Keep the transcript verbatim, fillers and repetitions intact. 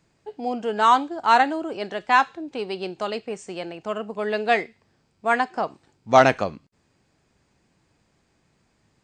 மூன்று நான்கு அறுநூறு என்ற கேப்டன் டிவியின் தொலைபேசி எண்ணை தொடர்பு கொள்ளுங்கள். வணக்கம். வணக்கம்.